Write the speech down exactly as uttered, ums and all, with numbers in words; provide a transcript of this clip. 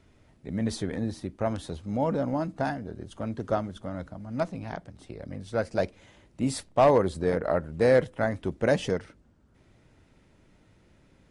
The Ministry of Industry promises more than one time that it's going to come, it's going to come, and nothing happens here. I mean, it's just like these powers there are there trying to pressure